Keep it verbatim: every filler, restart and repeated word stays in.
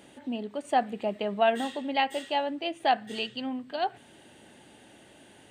Mail को शब्द कहते हैं। वर्णों को मिलाकर क्या बनते हैं? शब्द। लेकिन उनका